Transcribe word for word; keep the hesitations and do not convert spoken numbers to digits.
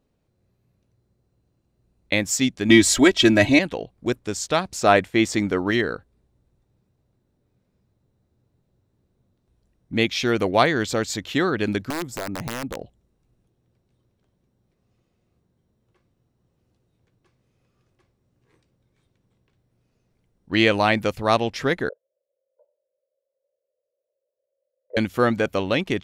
And seat the new switch in the handle with the stop side facing the rear. Make sure the wires are secured in the grooves on the handle. Realign the throttle trigger. Confirm that the linkage